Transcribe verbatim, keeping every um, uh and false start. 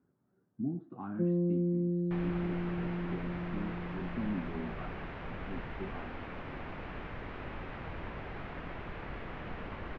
Most Irish speakers English resemble Irish to Irish.